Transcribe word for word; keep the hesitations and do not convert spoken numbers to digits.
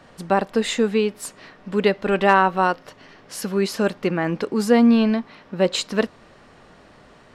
z Bartošovic bude prodávat svůj sortiment uzenin ve čtvrt